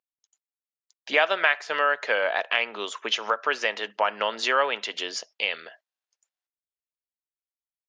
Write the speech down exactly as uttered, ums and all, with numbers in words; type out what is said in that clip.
The other maxima occur at angles which are represented by non-zero integers m.